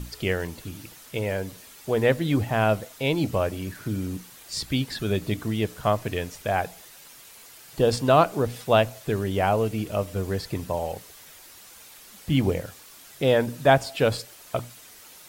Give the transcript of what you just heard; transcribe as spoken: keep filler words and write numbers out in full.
It's guaranteed. And whenever you have anybody who speaks with a degree of confidence that does not reflect the reality of the risk involved, beware. And that's just a